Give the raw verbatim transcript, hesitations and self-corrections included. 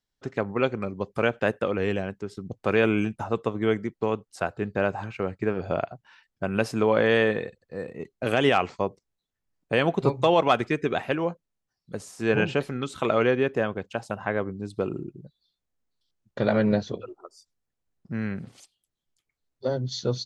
كان بيقول لك ان البطاريه بتاعتها قليله، يعني انت بس البطاريه اللي انت حاططها في جيبك دي بتقعد ساعتين ثلاثه حاجه شبه كده. ف- فالناس اللي هو ايه إيه، غاليه على الفاضي. فهي ممكن ممكن. تتطور بعد كده تبقى حلوه، بس انا ممكن. شايف النسخه الاوليه ديت يعني ما كانتش احسن حاجه بالنسبه ل... كلام الناس. بالنسبه للحظ. امم لا بس يا اسطى